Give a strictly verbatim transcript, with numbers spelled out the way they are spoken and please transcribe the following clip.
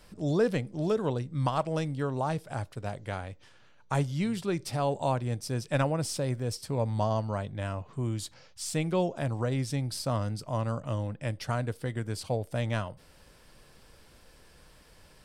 living, literally modeling your life after that guy. I usually tell audiences, and I want to say this to a mom right now who's single and raising sons on her own and trying to figure this whole thing out.